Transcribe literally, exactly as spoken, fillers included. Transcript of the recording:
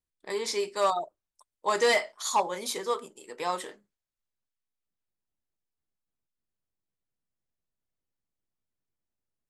呃这是一个我对好文学作品的一个标准。